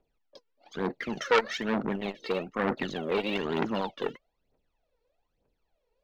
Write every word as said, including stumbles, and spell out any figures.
The contraction underneath the break is immediately halted.